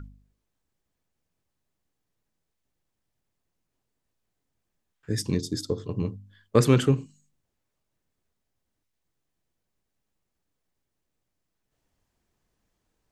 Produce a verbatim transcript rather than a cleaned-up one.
Wer ist denn jetzt ist drauf nochmal? Was meinst du?